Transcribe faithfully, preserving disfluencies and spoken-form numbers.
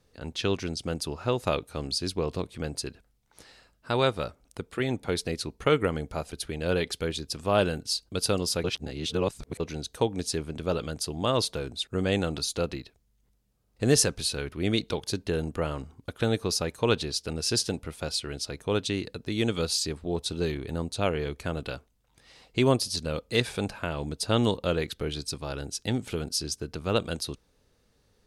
and children's mental health outcomes is well documented. However, the pre- and postnatal programming path between early exposure to violence, maternal psychological, children's cognitive and developmental milestones remain understudied. In this episode, we meet Doctor Dylan Brown, a clinical psychologist and assistant professor in psychology at the University of Waterloo in Ontario, Canada. He wanted to know if and how maternal early exposure to violence influences the developmental